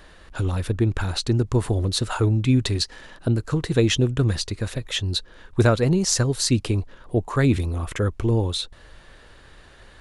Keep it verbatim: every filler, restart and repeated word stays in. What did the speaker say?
Her life had been passed in the performance of home duties and the cultivation of domestic affections, without any self-seeking or craving after applause.